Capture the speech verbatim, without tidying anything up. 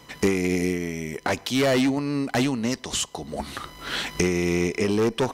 Eh, aquí hay un, hay un etos común. Eh, el etos